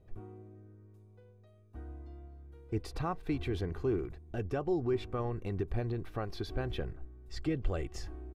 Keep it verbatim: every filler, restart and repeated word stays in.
Its top features include a double wishbone independent front suspension, skid plates,